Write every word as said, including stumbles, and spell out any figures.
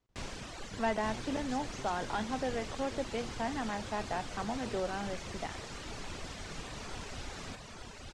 و در طول نه سال آنها به رکورد بهترین عملکرد در تمام دوران رسیدند.